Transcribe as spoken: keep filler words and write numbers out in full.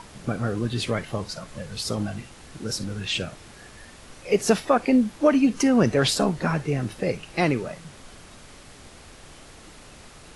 My, my religious right folks out there, there's so many that listen to this show. It's a fucking, what are you doing? They're so goddamn fake. Anyway.